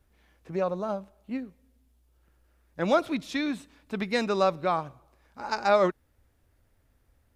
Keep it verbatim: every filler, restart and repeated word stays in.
to be able to love you. And once we choose to begin to love God, I, I,